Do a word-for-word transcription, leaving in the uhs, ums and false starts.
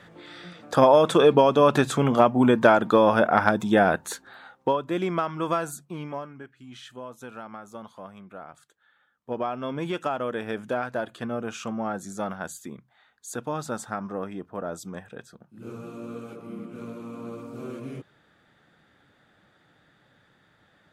طاعات و عباداتتون قبول درگاه احدیت. با دلی مملو از ایمان به پیشواز رمضان خواهیم رفت. با برنامه قرار هفده در کنار شما عزیزان هستیم. سپاس از همراهی پر از مهرتون.